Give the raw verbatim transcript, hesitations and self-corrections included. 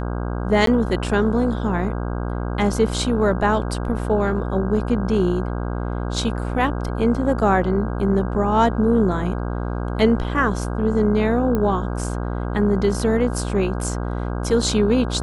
Then, with a trembling heart, as if she were about to perform a wicked deed, she crept into the garden in the broad moonlight and passed through the narrow walks and the deserted streets till she reached